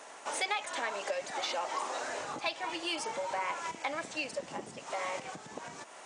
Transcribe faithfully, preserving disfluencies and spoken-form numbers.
So next time you go to the shops, take a reusable bag and refuse a plastic bag.